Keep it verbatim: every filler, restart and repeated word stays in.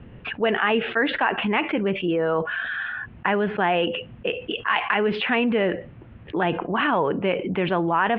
when I first got connected with you, I was like, I, I was trying to like, wow, the, there's a lot of